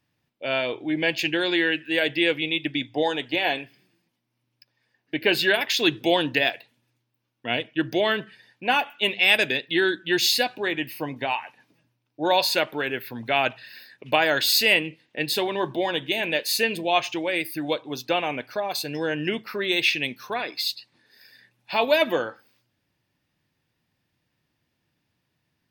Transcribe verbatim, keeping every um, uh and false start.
Uh, we mentioned earlier the idea of you need to be born again because you're actually born dead, right? You're born not inanimate, you're, you're separated from God. We're all separated from God by our sin, and so when we're born again, that sin's washed away through what was done on the cross, and we're a new creation in Christ. However,